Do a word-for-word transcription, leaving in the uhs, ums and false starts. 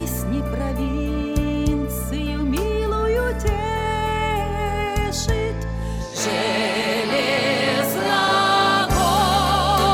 Песни провинцию милую тешит.